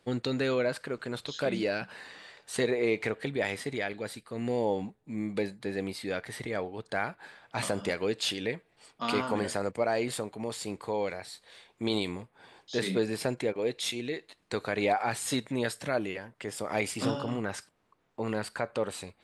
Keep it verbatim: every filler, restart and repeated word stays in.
Un montón de horas, creo que nos Sí. tocaría ser, eh, creo que el viaje sería algo así como mm, ves- desde mi ciudad, que sería Bogotá, a Ajá. Santiago de Chile, que Ah, mira. comenzando por ahí son como cinco horas mínimo. Después Sí. de Santiago de Chile, tocaría a Sydney, Australia, que son, ahí sí son como Ah, unas, unas catorce.